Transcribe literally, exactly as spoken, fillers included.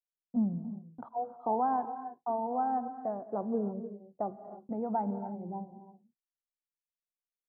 อืมเขาเขาว่าเขาว่าจะรับมือกับนโยบายนี้ยังไงบ้าง